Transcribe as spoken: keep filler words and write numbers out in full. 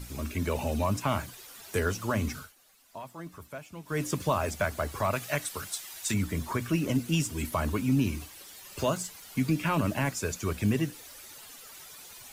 One can go home on time. There's Grainger, offering professional-grade supplies backed by product experts so you can quickly and easily find what you need. Plus, you can count on access to a committed